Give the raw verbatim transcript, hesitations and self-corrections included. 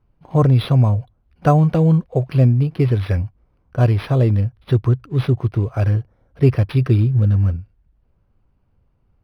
हरनि समाव डाउनटाउन अकलेन्डनि गेजेरजों गारि सालायनो जोबोद उसुखुथु आरो रैखाथि गैयै मोनोमोन।